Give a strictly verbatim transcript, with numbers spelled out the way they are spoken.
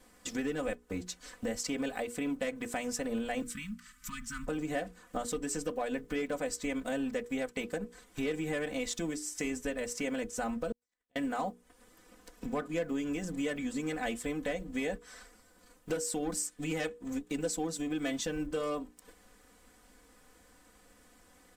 within a web page. The H T M L iframe tag defines an inline frame. For example, we have uh, so this is the boilerplate of H T M L that we have taken. Here we have an H two which says that H T M L example, and now what we are doing is we are using an iframe tag where the source we have in the source we will mention the